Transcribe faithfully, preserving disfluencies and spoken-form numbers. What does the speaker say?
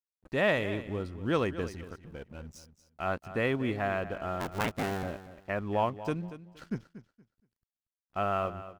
Today was really busy for commitments. Uh, today we had uh, Michael Hanlongton. um,